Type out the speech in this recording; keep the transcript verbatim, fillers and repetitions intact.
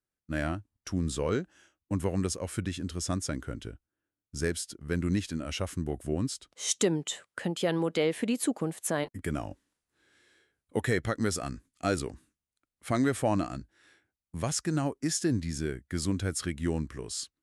naja, tun soll und warum das auch für dich interessant sein könnte. Selbst wenn du nicht in Aschaffenburg wohnst. Stimmt, könnte ja ein Modell für die Zukunft sein. Genau. Okay, packen wir es an. Also, fangen wir vorne an. Was genau ist denn diese Gesundheitsregion Plus?